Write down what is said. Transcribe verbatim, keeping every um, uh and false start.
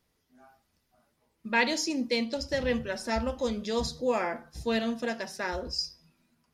Varios intentos de reemplazarlo con Josh Ward fueron fracasados.